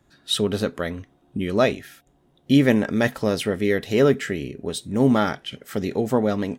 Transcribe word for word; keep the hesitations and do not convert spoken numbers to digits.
so does it bring new life. Even Mikla's revered Haligtree was no match for the overwhelming